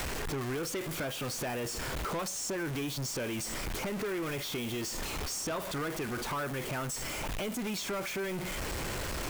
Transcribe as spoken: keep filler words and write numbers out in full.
The real estate professional status, cost segregation studies, ten thirty-one exchanges, self-directed retirement accounts, entity structuring,